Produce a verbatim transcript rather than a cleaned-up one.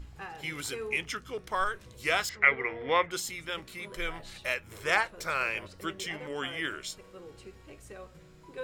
Um, he was so, an integral part. Yes, I would have loved to see them keep him at that time for two more years. Little toothpick, so